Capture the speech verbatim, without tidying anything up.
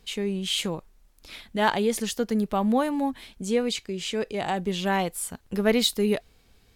еще и еще. Да, а если что-то не по-моему, девочка еще и обижается. Говорит, что ее